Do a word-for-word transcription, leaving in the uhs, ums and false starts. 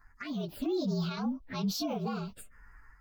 I heard three anyhow, I'm sure of that.